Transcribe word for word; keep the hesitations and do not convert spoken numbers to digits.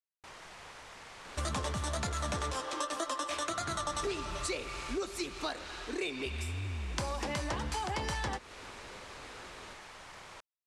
DJ Lucifer remix.